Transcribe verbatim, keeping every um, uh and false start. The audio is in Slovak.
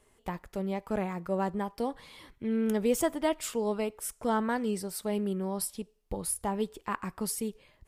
takto nejako reagovať na to. Mm, vie sa teda človek sklamaný zo svojej minulosti postaviť a ako si